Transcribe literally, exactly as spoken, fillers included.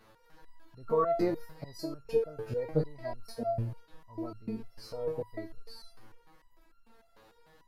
Decorative asymmetrical drapery hangs down over the sarcophagus.